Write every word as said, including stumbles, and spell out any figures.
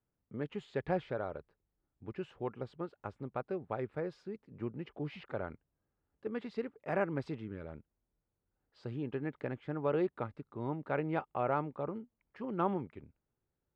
مےٚ چھ سیٹھاہ شرارت! بہٕ چھس ہوٹلس منٛز اژنہٕ پتہٕ واٮٔی فایی یس سۭتۍ جڑنٕچ کوٗشش کران، تہٕ مےٚ چھ صرف ایرر میسیجے میلان۔ صحیح انٹرنیٹ کنیکشنہٕ ورٲے کانٛہہ تہ کٲم کرٕنۍ یا آرام کرن چھ ناممکن۔